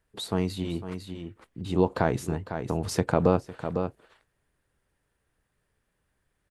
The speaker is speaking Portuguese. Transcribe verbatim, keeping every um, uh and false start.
opções de, de, de locais, né? Então você acaba, você acaba